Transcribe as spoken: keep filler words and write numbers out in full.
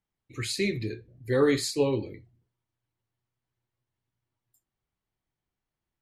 He perceived it very slowly.